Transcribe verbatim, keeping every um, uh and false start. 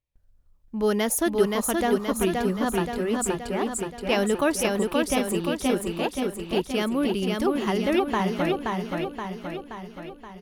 বোনাছত দুশ শতাংশ বৃদ্ধি হোৱা বাতৰিত যেতিয়া তেওঁলোকৰ তেওঁলোকৰ জিলিকে উঠিলে তেতিয়া মোৰ দিনটো ভালদৰে পাৰ হয়।